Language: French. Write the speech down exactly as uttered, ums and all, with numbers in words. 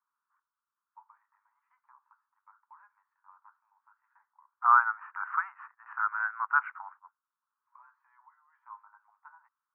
Oh bah elle était magnifique, hein, ça c'était pas le problème, mais c'est dans la façon dont ça s'est fait, quoi. Ah ouais, non mais c'est de la folie, c'est un malade mental je pense. Bah c'est, oui, oui, c'est un malade mental.